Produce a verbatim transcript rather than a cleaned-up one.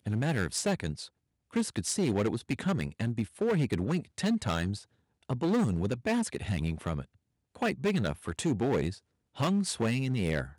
In a matter of seconds, Chris could see what it was becoming, and before he could wink ten times, a balloon with a basket hanging from it, quite big enough for two boys, hung swaying in the air.